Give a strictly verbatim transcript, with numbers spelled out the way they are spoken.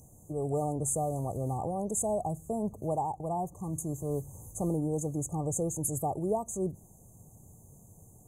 you're willing to say and what you're not willing to say. I think what, I, what I've come to through so many years of these conversations is that we actually